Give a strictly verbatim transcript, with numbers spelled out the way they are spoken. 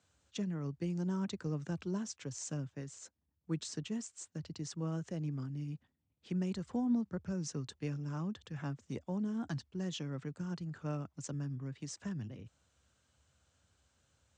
General being an article of that lustrous surface, which suggests that it is worth any money, he made a formal proposal to be allowed to have the honor and pleasure of regarding her as a member of his family.